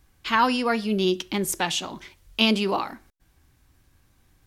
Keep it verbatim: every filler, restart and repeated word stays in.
how you are unique and special, and you are.